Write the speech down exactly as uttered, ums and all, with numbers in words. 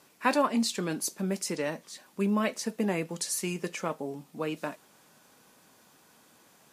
Had our instruments permitted it, we might have been able to see the trouble way back.